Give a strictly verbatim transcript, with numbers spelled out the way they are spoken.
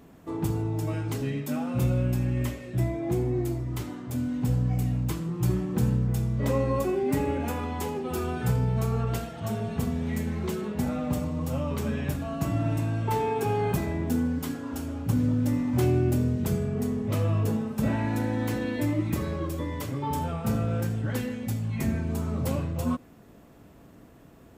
Wednesday night. Oh, you know I'm gonna take you out of it. Well, thank you for not drinking you up.